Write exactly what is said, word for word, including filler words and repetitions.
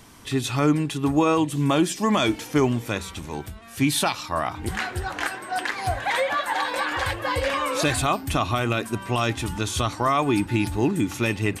It is home to the world's most remote film festival, Fi Sahara. Set up to highlight the plight of the Sahrawi people who fled here